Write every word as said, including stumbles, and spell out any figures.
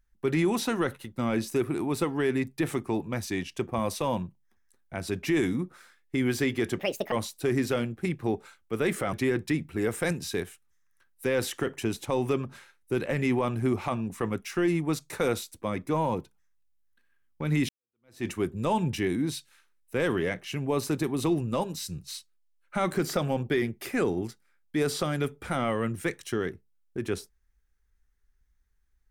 But he also recognised that it was a really difficult message to pass on. As a Jew, he was eager to preach the cross to his own people, but they found it deeply offensive. Their scriptures told them that anyone who hung from a tree was cursed by God. When he shared the message with non-Jews, their reaction was that it was all nonsense. How could someone being killed be a sign of power and victory? They just